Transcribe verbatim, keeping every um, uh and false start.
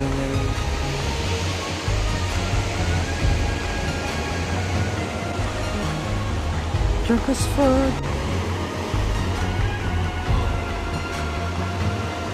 Drunk as fuck.